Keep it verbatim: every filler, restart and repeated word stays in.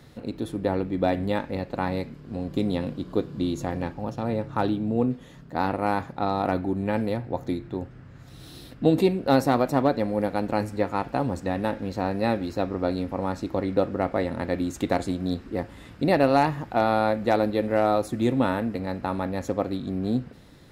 itu sudah lebih banyak ya trayek mungkin yang ikut di sana. Kalau nggak salah yang Halimun ke arah uh, Ragunan ya waktu itu. Mungkin uh, sahabat-sahabat yang menggunakan Transjakarta, Mas Dana misalnya bisa berbagi informasi koridor berapa yang ada di sekitar sini ya. Ini adalah uh, Jalan Jenderal Sudirman dengan tamannya seperti ini.